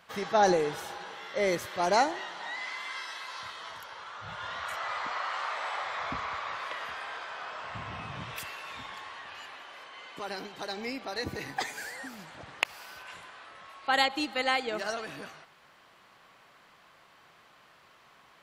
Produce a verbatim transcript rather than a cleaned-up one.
Principales es para... Para, para mí, parece. Para ti, Pelayo. Ya lo veo.